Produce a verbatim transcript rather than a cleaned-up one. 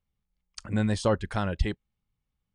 And then they start to kind of tape